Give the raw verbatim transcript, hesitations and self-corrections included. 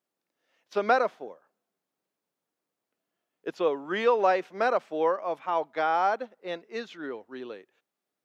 It's a metaphor. It's a real-life metaphor of how God and Israel relate.